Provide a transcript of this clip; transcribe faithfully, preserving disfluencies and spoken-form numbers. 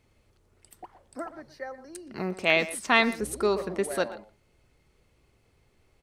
Okay, it's time for school for this little...